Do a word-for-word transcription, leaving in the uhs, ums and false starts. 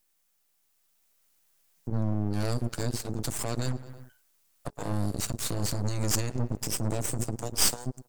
Hm, ja, okay, ist eine gute Frage. Aber ich habe sowas noch nie gesehen mit diesen Waffenverbotszonen.